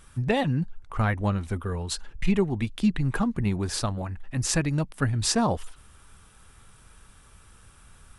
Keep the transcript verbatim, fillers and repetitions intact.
"Then," cried one of the girls, "Peter will be keeping company with someone and setting up for himself."